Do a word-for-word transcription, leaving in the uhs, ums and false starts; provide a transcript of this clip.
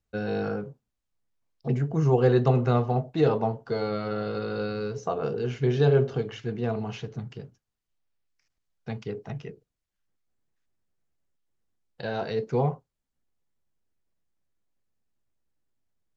Euh, et du coup, j'aurai les dents d'un vampire. Donc, euh, ça va, je vais gérer le truc. Je vais bien le mâcher, t'inquiète. T'inquiète, t'inquiète. Euh, et toi?